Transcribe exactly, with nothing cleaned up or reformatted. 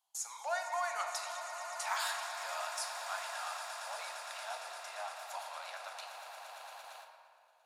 Moin moin und Tag hier zu einer neuen Perle der Woche. Ihr habt